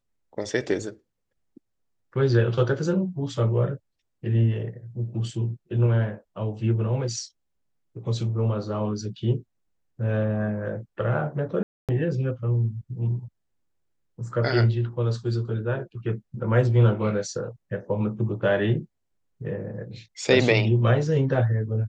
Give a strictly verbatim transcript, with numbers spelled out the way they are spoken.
com certeza. Pois é, eu tô até fazendo um curso agora. Ele, é- o curso, ele não é ao vivo não, mas eu consigo ver umas aulas aqui para me atualizar mesmo, né? Para não, não não ficar Ah, perdido quando as coisas atualizarem, porque ainda mais vindo agora essa reforma tributária aí, vai sei subir bem. mais ainda a régua, né?